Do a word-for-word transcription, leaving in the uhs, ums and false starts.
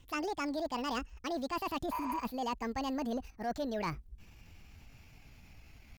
चांगली कामगिरी करणाऱ्या आणि विकासासाठी सिद्ध असलेल्या कंपन्यांमधील रोखे निवडा.